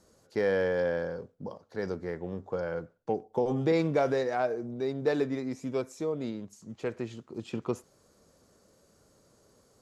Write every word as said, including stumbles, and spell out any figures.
che boh, credo che comunque po- convenga de- de- in delle di- situazioni, in certe circo- circostanze